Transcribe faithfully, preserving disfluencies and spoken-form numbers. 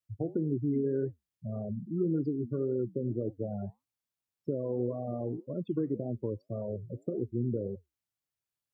hoping to hear, um, rumors that you've heard, things like that. So uh, why don't you break it down for us, Kyle? Let's start with Windows.